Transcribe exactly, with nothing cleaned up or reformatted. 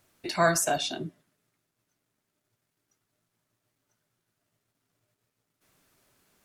guitar session.